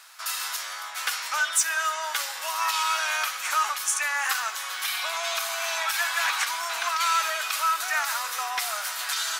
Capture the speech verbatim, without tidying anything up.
until the water comes down. Oh, let that cool water come down, Lord.